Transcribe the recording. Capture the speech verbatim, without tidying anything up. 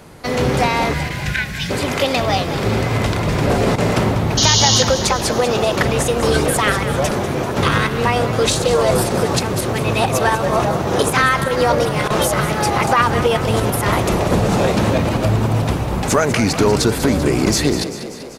And uh, she's gonna win. Dad has a good chance of winning it because he's in the inside. And my Uncle Stuart has a good chance of winning it as well. But it's hard when you're on the outside. I'd rather be on the inside. Frankie's daughter Phoebe is his.